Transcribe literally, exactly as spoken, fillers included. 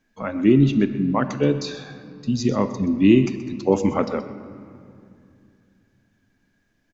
ein wenig mit Margret, die sie auf dem Weg getroffen hatte.